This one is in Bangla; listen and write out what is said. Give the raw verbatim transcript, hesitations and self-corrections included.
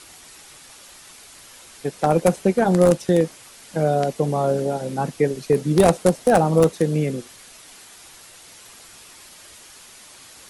যে তার কাছ থেকে আমরা হচ্ছে আহ, তোমার আহ, নারকেল সে দিবে আস্তে আস্তে, আর আমরা হচ্ছে নিয়ে নিব।